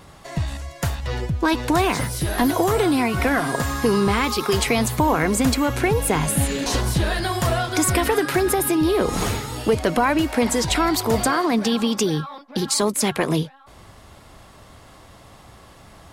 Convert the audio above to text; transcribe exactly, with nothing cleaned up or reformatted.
Like Blair, an ordinary girl who magically transforms into a princess. Discover the princess in you with the Barbie Princess Charm School doll and D V D, each sold separately.